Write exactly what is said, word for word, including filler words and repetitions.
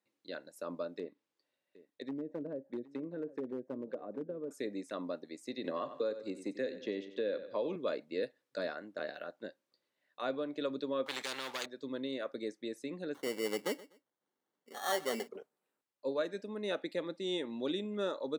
යන්න සම්බන්ධයෙන්. ඉතින් මේ සඳහා එස් බී එස් සිංහල සේවය සමග අද දවසේදී සම්බන්ධ වී සිටිනවා පර්ත්හි සිට ජ්‍යෙෂ්ඨ පවුල් වෛද්‍ය ගයාන් දයාරත්න. ආයුබෝවන් කියලා ඔබතුමාව පිළිගන්නවා වෛද්‍යතුමනි අපගේ එස් බී එස් සිංහල සේවය වෙත. ආයුබෝවන්. ඔව් වෛද්‍යතුමනි අපි කැමති මුලින්ම ඔබ